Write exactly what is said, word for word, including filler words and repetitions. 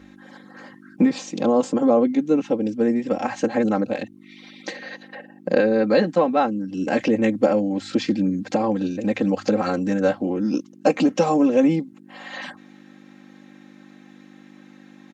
نفسي أنا أصلًا باحب العربيات جدًا، فبالنسبة لي دي تبقى أحسن حاجة إن أنا أعملها يعني. آآ بعيدًا طبعًا بقى عن الأكل هناك بقى والسوشي ال بتاعهم اللي هناك المختلف عن عندنا ده، والأكل بتاعهم الغريب.